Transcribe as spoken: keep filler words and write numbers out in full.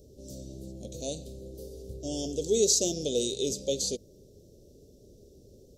Okay? Um, the reassembly is basically